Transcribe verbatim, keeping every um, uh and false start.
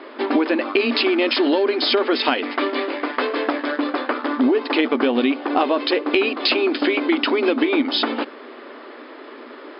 with an eighteen inch loading surface height. Width capability of up to eighteen feet between the beams.